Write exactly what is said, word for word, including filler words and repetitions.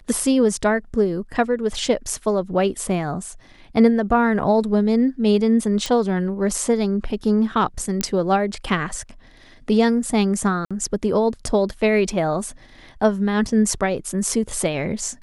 The sea was dark blue, covered with ships full of white sails, and in the barn old women, maidens, and children were sitting picking hops into a large cask. The young sang songs, but the old told fairy tales of mountain sprites and soothsayers.